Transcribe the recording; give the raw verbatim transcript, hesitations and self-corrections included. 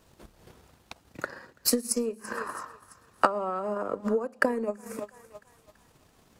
to see uh, what kind of